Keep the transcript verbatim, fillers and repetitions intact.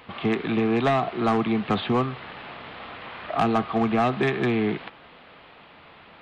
que le dé la, la orientación a la comunidad de, de